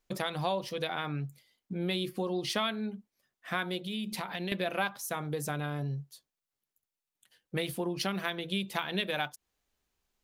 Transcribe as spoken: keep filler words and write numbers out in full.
تنها شده‌ام، می فروشان همگی طعنه به رقصم بزنند. می فروشان همگی طعنه به رقص